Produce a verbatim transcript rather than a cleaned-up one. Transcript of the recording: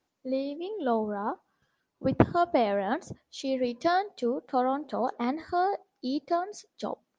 Leaving Laura with her parents, she returned to Toronto and her Eaton's job.